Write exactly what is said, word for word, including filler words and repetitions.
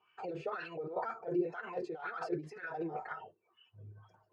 e lasciò la lingua d'oca per diventare un mercenario al servizio della Danimarca.